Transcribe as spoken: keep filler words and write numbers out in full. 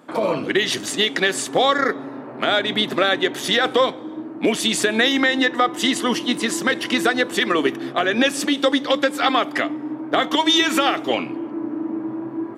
On. Když vznikne spor, má-li být mládě přijato, musí se nejméně dva příslušníci smečky za ně přimluvit, ale nesmí to být otec a matka. Takový je zákon.